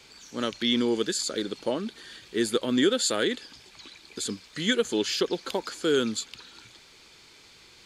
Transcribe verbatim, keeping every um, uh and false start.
when I've been over this side of the pond is that on the other side there's some beautiful shuttlecock ferns.